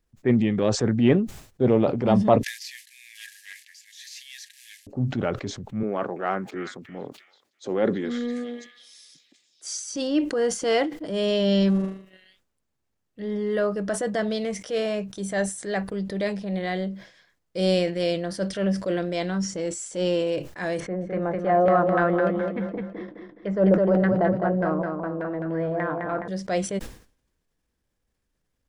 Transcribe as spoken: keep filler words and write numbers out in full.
tendiendo a hacer bien, pero la gran Ujú. parte de ciertos no sé si es como cultural, que son como arrogantes, son como soberbios. Mm, sí, puede ser. Em, lo que pasa también es que quizás la cultura en general eh, de nosotros los colombianos es eh, a veces demasiado amable. Eso lo pude notar cuando, cuando me mudé a, a otros países.